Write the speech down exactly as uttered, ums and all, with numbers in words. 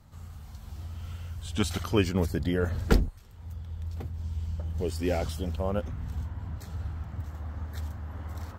It's just a collision with a deer was the accident on it.